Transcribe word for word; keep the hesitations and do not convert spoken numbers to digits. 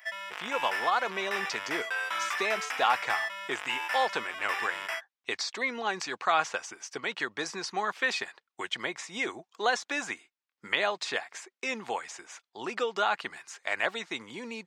If you have a lot of mailing to do, Stamps dot com is the ultimate no-brainer. It streamlines your processes to make your business more efficient, which makes you less busy. Mail checks, invoices, legal documents, and everything you need